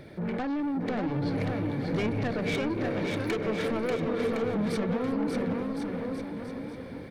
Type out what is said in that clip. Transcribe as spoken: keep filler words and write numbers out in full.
Parlamentarios de esta región, que por favor nos ayuden.